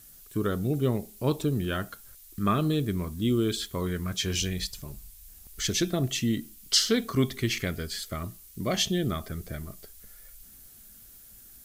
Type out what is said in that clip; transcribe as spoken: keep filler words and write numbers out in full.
które mówią o tym, jak mamy wymodliły swoje macierzyństwo. Przeczytam Ci trzy krótkie świadectwa właśnie na ten temat.